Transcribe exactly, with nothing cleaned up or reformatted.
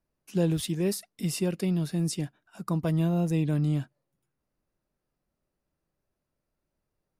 la lucidez y cierta inocencia, acompañada de ironía.